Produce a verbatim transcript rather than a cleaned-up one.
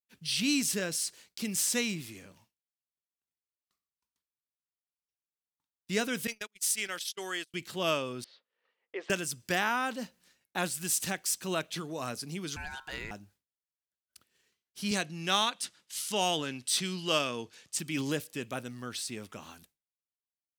Jesus can save you. The other thing that we see in our story as we close is that as bad as this tax collector was, and he was really bad, he had not fallen too low to be lifted by the mercy of God.